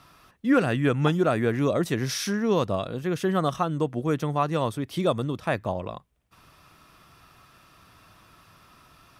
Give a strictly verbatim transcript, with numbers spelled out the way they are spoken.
越来越闷，越来越热，而且是湿热的，这个身上的汗都不会蒸发掉，所以体感温度太高了。